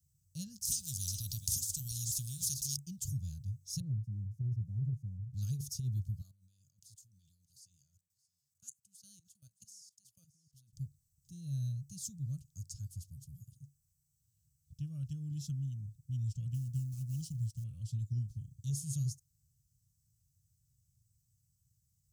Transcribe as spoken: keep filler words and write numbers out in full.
Alle tv-værter, der påstår i interviews, at de er introverte, selvom de faktisk er værter for live-tv-programmer med op til to millioner seere. Nej, du er stadig introvert. Yes, det tror jeg hundrede procent på. Det er, det er super godt, og tak for sponsoratet. Det var, det var jo ligesom min, min historie. Det var, det var en meget voldsom historie også at lægge ud på. Jeg synes også,